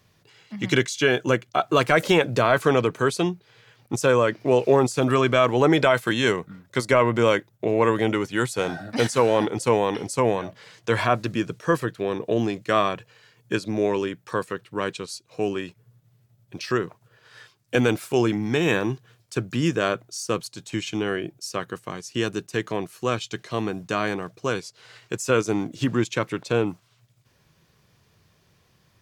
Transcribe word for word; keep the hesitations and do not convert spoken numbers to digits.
Mm-hmm. You could exchange, like, like I can't die for another person and say like, well, Oren's sinned really bad. Well, let me die for you. Because God would be like, well, what are we going to do with your sin? And so on and so on and so on. Yeah. There had to be the perfect one. Only God is morally perfect, righteous, holy, and true. And then fully man, to be that substitutionary sacrifice, he had to take on flesh to come and die in our place. It says in Hebrews chapter ten,